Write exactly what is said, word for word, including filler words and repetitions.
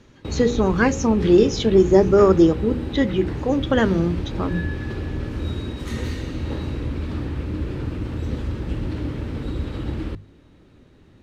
se sont rassemblés sur les abords des routes du contre-la-montre.